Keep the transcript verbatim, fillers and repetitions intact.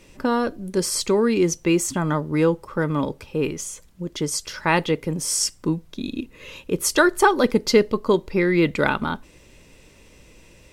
The story is based on a real criminal case, which is tragic and spooky. It starts out like a typical period drama.